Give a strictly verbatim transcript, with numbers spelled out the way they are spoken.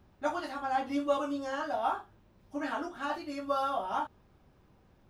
แล้วคุณจะทำอะไร Dreamworld มันมีงานเหรอคุณไปหาลูกค้าที่ Dreamworld เหรอ